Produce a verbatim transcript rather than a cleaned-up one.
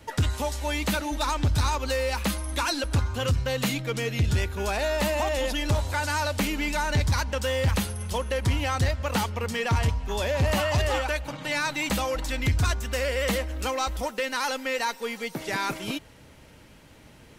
ਕਿੱਥੋਂ ਕੋਈ ਕਰੂਗਾ ਮੁਕਾਬਲੇ ਆ ਗੱਲ ਪੱਥਰ ਤੇ ਲੀਕ ਮੇਰੀ ਲਿਖ ਓਏ ਤੁਸੀਂ ਲੋਕਾਂ ਨਾਲ ਵੀਹ ਵੀਹ ਗਾਣੇ ਕੱਢਦੇ ਆ ਤੁਹਾਡੇ ਵੀਹਾਂ ਦੇ ਬਰਾਬਰ ਮੇਰਾ ਇੱਕ ਓਏ ਤੁਹਾਡੇ ਕੁੱਤਿਆਂ ਦੀ ਦੌੜ ਚ ਨਹੀਂ ਭੱਜਦੇ ਰੌਲਾ ਤੁਹਾਡੇ ਨਾਲ ਮੇਰਾ ਕੋਈ ਵਿਚਾਰ ਨਹੀਂ